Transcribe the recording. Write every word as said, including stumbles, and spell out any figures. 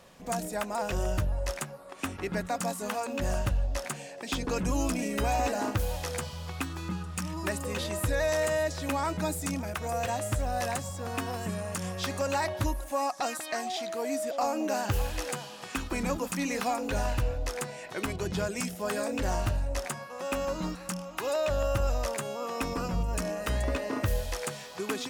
Pass your man, it better pass a Honda, and she go do me well. Next thing she say, she want come see my brother, brother, so yeah. She go like cook for us, and she go use the hunger. We no go feel the hunger, and we go jolly for yonder. Oh, oh, oh, yeah. The way she